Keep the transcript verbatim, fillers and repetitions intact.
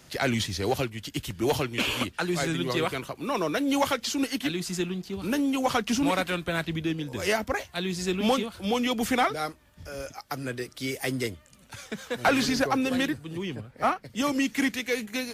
ci Aliou Cissé waxal ñu ci équipe bi waxal ñu ci Aliou Cissé luñ ci wax non non nañ ñu waxal ci suñu équipe Aliou Cissé luñ ci wax nañ ñu waxal ci suñu moo raté woon penalty bi deux mille deux et après Aliou Cissé luñ ci wax moo yóbbu final am na de kii ay njeñ Aliou Cissé am na mérite ah yow mi critiquer